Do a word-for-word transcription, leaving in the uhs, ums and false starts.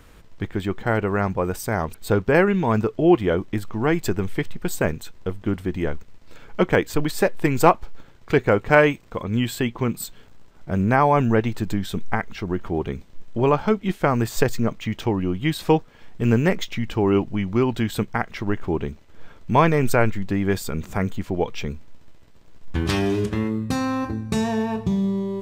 because you're carried around by the sound. So bear in mind that audio is greater than fifty percent of good video. Okay, so we set things up, click OK, got a new sequence, and now I'm ready to do some actual recording. Well, I hope you found this setting up tutorial useful. In the next tutorial we will do some actual recording. My name's Andrew Devis and thank you for watching.